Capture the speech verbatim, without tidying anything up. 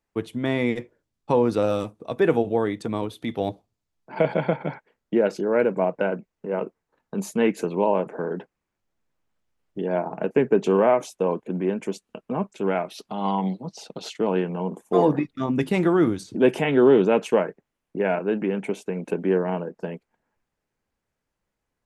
which may pose a, a bit of a worry to most people. Yes, you're right about that. Yeah, and snakes as well, I've heard. Yeah, I think the giraffes though could be interesting. Not giraffes. Um, what's Australia known Oh, for? the um the kangaroos. The kangaroos, that's right. Yeah, they'd be interesting to be around, I think.